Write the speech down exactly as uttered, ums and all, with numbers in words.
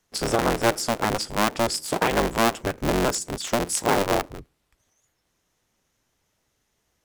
Zusammensetzung eines Wortes zu einem Wort mit mindestens schon zwei Worten.